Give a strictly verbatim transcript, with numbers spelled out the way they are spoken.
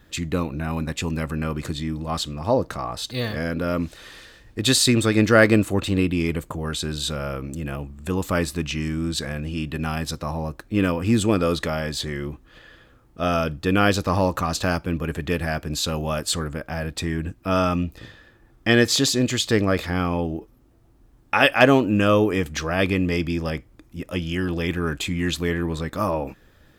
that you don't know and that you'll never know because you lost them in the Holocaust. Yeah. And um, it just seems like in Dragon fourteen eighty-eight, of course, is, um, you know, vilifies the Jews, and he denies that the Holocaust, you know, he's one of those guys who uh, denies that the Holocaust happened, but if it did happen, so what, sort of attitude. Um, and it's just interesting, like, how, I, I don't know if Dragon maybe, like, a year later or two years later was like, oh,